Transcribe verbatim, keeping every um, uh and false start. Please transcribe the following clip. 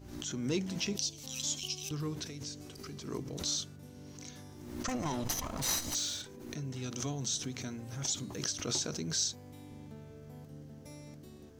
To make the jigs, switch to rotate to print the robots. Print roll fast. In the advanced we can have some extra settings.